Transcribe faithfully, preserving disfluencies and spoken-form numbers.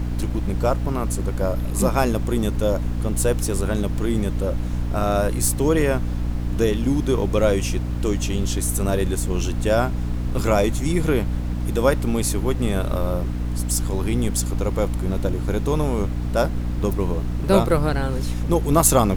трикутник Карпмана. Це така загально прийнята концепція, загально прийнята е, історія, де люди, обираючи той чи інший сценарій для свого життя, грають в ігри. І давайте ми сьогодні е, з психологинею, психотерапевткою Наталією Харитоновою, та? Доброго. Доброго да? раночку. Ну, у нас ранок